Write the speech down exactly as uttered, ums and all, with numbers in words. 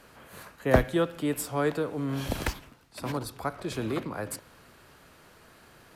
reagiert, geht es heute um, ich sag mal, das praktische Leben als